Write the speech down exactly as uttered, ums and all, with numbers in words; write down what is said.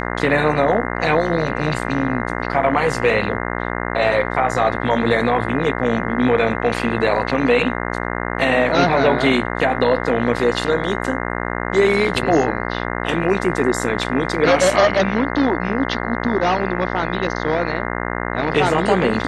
querendo ou não, é um, um, um- um cara mais velho, é, casado com uma mulher novinha e, com, e morando com o filho dela também. É um casal Aham, gay que adota uma vietnamita. E aí, tipo, interessante. é muito interessante, muito É, é, é é engraçado. muito multicultural numa família só, né? É uma família muito Exatamente.